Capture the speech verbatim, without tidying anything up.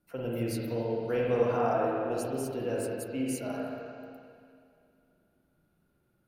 from the musical Rainbow High was listed as its B-side.